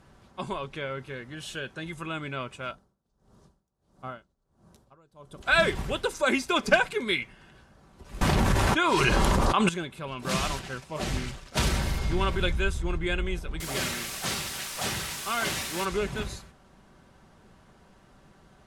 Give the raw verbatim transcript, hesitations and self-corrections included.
Oh, okay, okay. Good shit. Thank you for letting me know, chat. Alright. How do I talk to him? Hey! What the fuck? He's still attacking me! Dude! I'm just gonna kill him, bro. I don't care. Fuck you. You wanna be like this? You wanna be enemies? That we can be enemies. Alright. You wanna be like this?